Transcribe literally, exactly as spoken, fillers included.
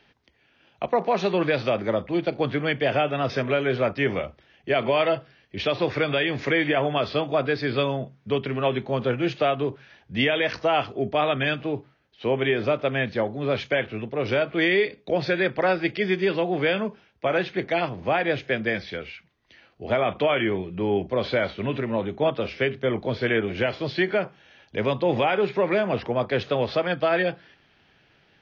A proposta da universidade gratuita continua emperrada na Assembleia Legislativa e agora está sofrendo aí um freio de arrumação com a decisão do Tribunal de Contas do Estado de alertar o Parlamento sobre exatamente alguns aspectos do projeto e conceder prazo de quinze dias ao governo para explicar várias pendências. O relatório do processo no Tribunal de Contas, feito pelo conselheiro Gerson Sica, levantou vários problemas, como a questão orçamentária